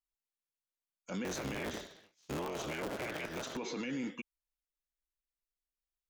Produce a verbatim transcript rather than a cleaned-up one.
A més a més, no es veu que aquest desplaçament impliqui